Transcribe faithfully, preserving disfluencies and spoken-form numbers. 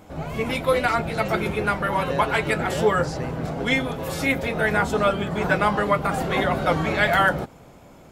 Hindi ko inaangkin ang pagiging number one, but I can assure, we, Sif International will be the number one taxpayer of the B I R.